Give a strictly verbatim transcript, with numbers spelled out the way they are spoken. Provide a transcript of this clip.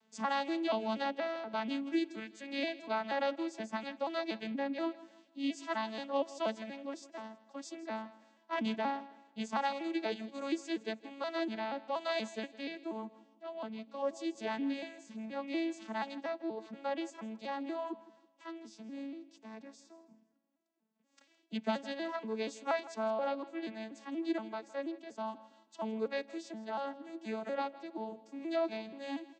사랑은 영원하다. 만일 우리 둘 중에 누구 하나라도 세상을 떠나게 된다면 이 사랑은 없어지는 것이다. 것인가? 아니다. 이 사랑은 우리가 육으로 있을 때뿐만 아니라 떠나 있을 때에도 영원히 꺼지지 않는 생명의 사랑이라고 한 말을 상기하며 당신을 기다렸어. 이 편지는 한국의 슈바이처라고 불리는 장기령 박사님께서 천구백구십 년 육이오를 앞두고 북녘에 있는